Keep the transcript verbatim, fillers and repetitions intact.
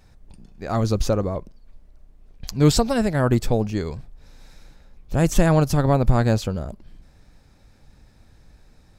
I was upset about. There was something I think I already told you. Did I say I want to talk about on the podcast or not?